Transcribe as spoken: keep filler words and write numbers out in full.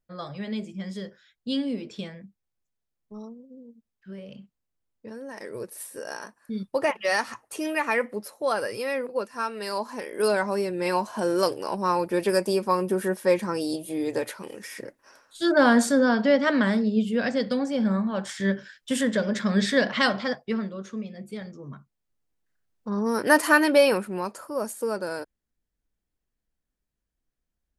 冷，因为那几天是阴雨天。哦，对，原来如此啊。嗯，我感觉还听着还是不错的，因为如果它没有很热，然后也没有很冷的话，我觉得这个地方就是非常宜居的城市。是的，是的，对，它蛮宜居，而且东西很好吃，就是整个城市还有它有很多出名的建筑嘛。哦，那它那边有什么特色的